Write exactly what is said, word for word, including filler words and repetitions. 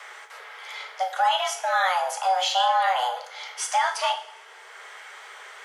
The greatest minds in machine learning still take